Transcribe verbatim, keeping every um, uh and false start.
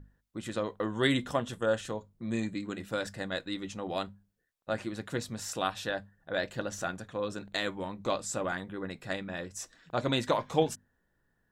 which was a, a really controversial movie when it first came out, the original one. Like, it was a Christmas slasher about a killer Santa Claus, and everyone got so angry when it came out. Like, I mean, it's got a cult.